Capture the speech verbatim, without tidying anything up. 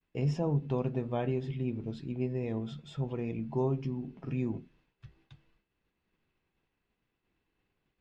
Es autor de varios libros y videos sobre el Goju-Ryu.